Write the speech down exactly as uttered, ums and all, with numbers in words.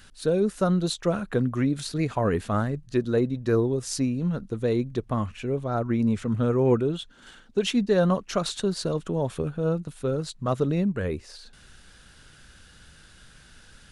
So thunderstruck and grievously horrified did Lady Dilworth seem at the vague departure of Irene from her orders, that she dare not trust herself to offer her the first motherly embrace.